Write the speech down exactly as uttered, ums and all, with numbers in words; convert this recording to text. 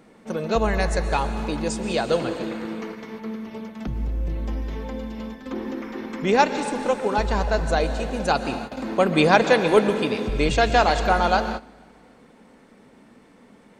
रंग भरण्याचं काम तेजस्वी यादवनं केलं। बिहारची सूत्र कोणाच्या हातात जायची ती जातील, पण बिहारच्या निवडणुकीने देशाच्या राजकारणाला